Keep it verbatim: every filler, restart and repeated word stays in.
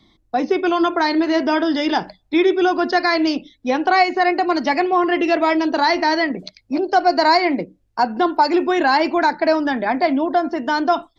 వైసీపీలో ఉన్నప్పుడు ఆయన మీద ఏ దాడులు చేయలే, టీడీపీలోకి వచ్చాక ఆయన్ని ఎంత రాయి వేశారంటే మన జగన్మోహన్ రెడ్డి గారు వాడినంత రాయి కాదండి, ఇంత పెద్ద రాయి అండి, అద్దం పగిలిపోయి రాయి కూడా అక్కడే ఉందండి. అంటే న్యూటన్ సిద్ధాంతం